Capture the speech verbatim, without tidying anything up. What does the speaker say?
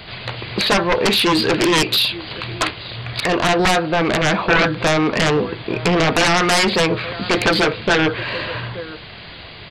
several issues of each. And I love them, and I hoard them, and, you know, they're amazing because of their